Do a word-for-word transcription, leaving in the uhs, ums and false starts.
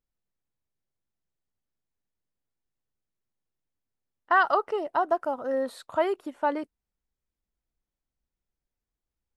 Ah, ok. Ah, d'accord. Euh, je croyais qu'il fallait...